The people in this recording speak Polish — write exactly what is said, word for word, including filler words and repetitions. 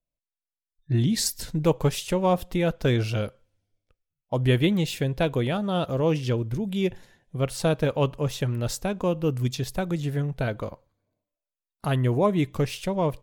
List do kościoła w Tyatyrze. Objawienie świętego Jana, rozdział drugi, wersety od osiemnastego do dwudziestego dziewiątego. Aniołowi kościoła w